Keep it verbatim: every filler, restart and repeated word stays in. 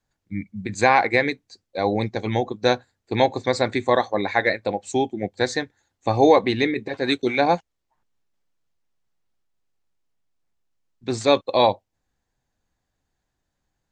م- بتزعق جامد، او انت في الموقف ده، في موقف مثلا في فرح ولا حاجه، انت مبسوط ومبتسم، فهو بيلم الداتا دي كلها. بالظبط اه.